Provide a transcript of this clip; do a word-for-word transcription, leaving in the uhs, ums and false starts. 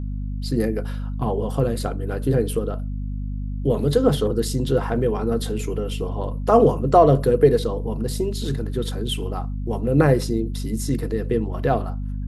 是严格啊。我后来想明白，就像你说的，我们这个时候的心智还没完全成熟的时候，当我们到了隔辈的时候，我们的心智可能就成熟了，我们的耐心、脾气可能也被磨掉了。